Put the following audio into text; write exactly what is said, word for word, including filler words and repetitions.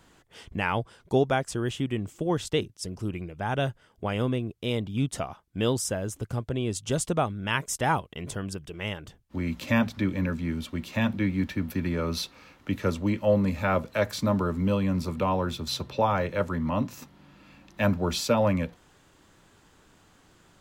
Now, Goldbacks are issued in four states, including Nevada, Wyoming, and Utah. Mills says the company is just about maxed out in terms of demand. We can't do interviews, we can't do YouTube videos, because we only have X number of millions of dollars of supply every month, and we're selling it.